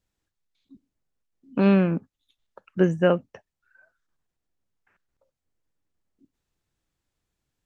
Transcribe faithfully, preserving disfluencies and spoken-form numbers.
امم. بالظبط.